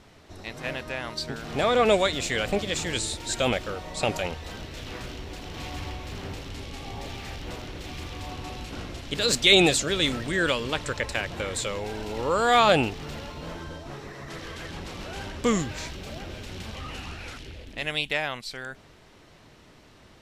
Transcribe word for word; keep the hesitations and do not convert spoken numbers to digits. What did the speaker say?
Antenna down, sir. Now I don't know what you shoot. I think you just shoot his stomach or something. He does gain this really weird electric attack, though, so run! Boosh! Enemy down, sir.